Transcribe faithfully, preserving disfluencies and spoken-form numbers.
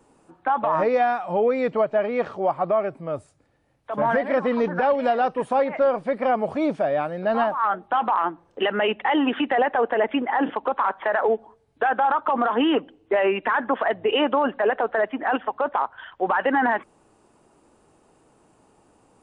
طبعا هي هويه وتاريخ وحضاره مصر. ففكره ان الدوله لا تسيطر فكره مخيفه، يعني ان انا طبعا طبعا لما يتقال لي في ثلاثة وثلاثين ألف قطعه اتسرقوا، ده ده رقم رهيب. ده يتعدوا في قد ايه دول ثلاثة وثلاثين ألف قطعه؟ وبعدين انا